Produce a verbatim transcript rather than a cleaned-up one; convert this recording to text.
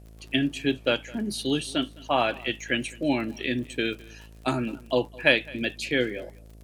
into the translucent pod, it transformed into an opaque material.